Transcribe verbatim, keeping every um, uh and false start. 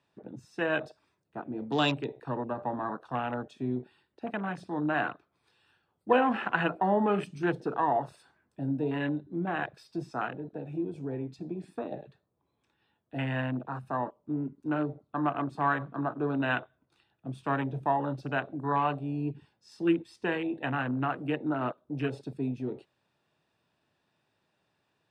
been set, got me a blanket, cuddled up on my recliner to take a nice little nap. Well, I had almost drifted off, and then Max decided that he was ready to be fed. And I thought, mm, no, I'm not, I'm sorry, I'm not doing that. I'm starting to fall into that groggy sleep state, and I'm not getting up just to feed you a kid.